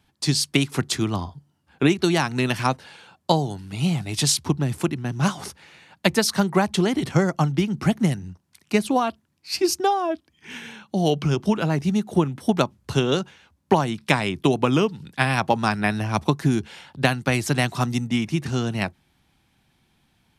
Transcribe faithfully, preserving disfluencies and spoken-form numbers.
to speak for too long หรืออีกตัวอย่างนึงนะครับ Oh man I just put my foot in my mouth I just congratulated her on being pregnant guess what she's not โอ้โหเผลอพูดอะไรที่ไม่ควรพูดแบบเผลอปล่อยไก่ตัวเบลิ่มอ่าประมาณนั้นนะครับก็คือดันไปแสดงความยินดีที่เธอเนี่ย